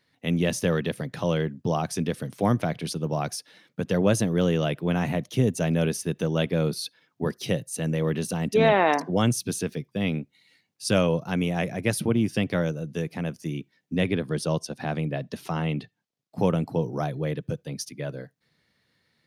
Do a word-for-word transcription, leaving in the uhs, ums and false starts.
And yes, there were different colored blocks and different form factors of the blocks, but there wasn't really like when I had kids, I noticed that the Legos were kits and they were designed to make Yeah. one specific thing. So, I mean, I, I guess what do you think are the, the kind of the negative results of having that defined quote unquote right way to put things together?